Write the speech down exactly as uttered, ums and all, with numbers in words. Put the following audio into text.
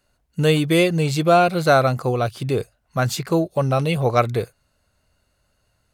नै बे नैजिबा रोजा रांखौ लाखिदो मानसिखौ अन्नानै हगारदो।